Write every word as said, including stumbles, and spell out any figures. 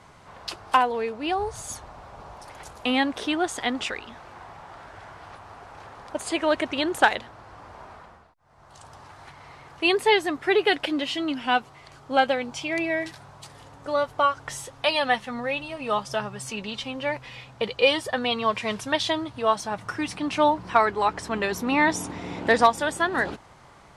alloy wheels, and keyless entry. Let's take a look at the inside. The inside is in pretty good condition. You have leather interior, glove box, A M F M radio. You also have a C D changer. It is a manual transmission. You also have cruise control, powered locks, windows, mirrors. There's also a sunroof.